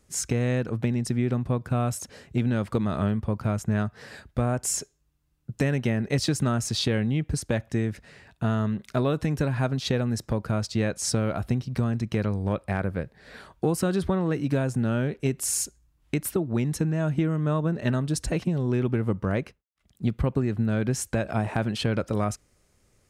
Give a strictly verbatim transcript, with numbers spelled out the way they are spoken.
scared of being interviewed on podcasts, even though I've got my own podcast now. But then again, it's just nice to share a new perspective. Um, a lot of things that I haven't shared on this podcast yet, so I think you're going to get a lot out of it. Also, I just want to let you guys know it's it's the winter now here in Melbourne, and I'm just taking a little bit of a break. You probably have noticed that I haven't showed up the last